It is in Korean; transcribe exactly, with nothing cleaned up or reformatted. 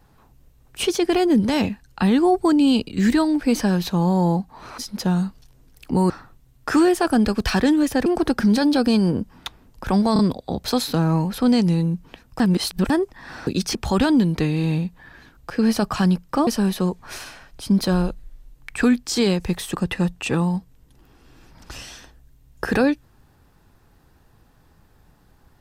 취직을 했는데 알고 보니 유령 회사여서 진짜 뭐 그 회사 간다고 다른 회사를 친구도 금전적인 그런 건 없었어요. 손에는. 그냥 한 이치 버렸는데 그 회사 가니까 회사에서 진짜 졸지의 백수가 되었죠. 그럴